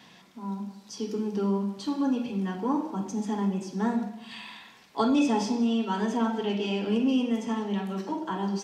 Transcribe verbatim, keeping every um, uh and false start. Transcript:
어, 지금도 충분히 빛나고 멋진 사람이지만 언니 자신이 많은 사람들에게 의미 있는 사람이란 걸 꼭 알아줬어요.